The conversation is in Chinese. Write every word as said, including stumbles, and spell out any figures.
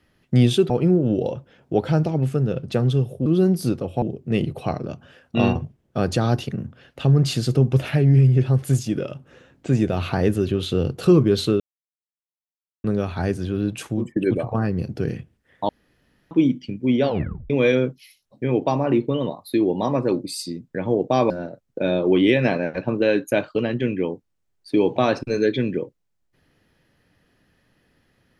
你是投，因为我我看大部分的江浙沪独生子的话那一块儿的啊嗯啊家庭，他们其实都不太愿意让自己的自己的孩子，就是特别是那个孩子，就是出出去对出去吧？外面，对。不一挺不一样的，因为因为我爸妈离婚了嘛，所以我妈妈在无锡，然后我爸爸呢，呃，我爷爷奶奶他们在在河南郑州，所以我爸现在在郑州。